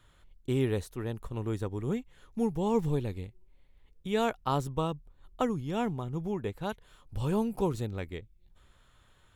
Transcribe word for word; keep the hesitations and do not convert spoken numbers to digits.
এই ৰেষ্টুৰেণ্টখনলৈ যাবলৈ মোৰ বৰ ভয় লাগে। ইয়াৰ আচবাব আৰু ইয়াৰ মানুহবোৰ দেখাত ভয়ংকৰ যেন লাগে।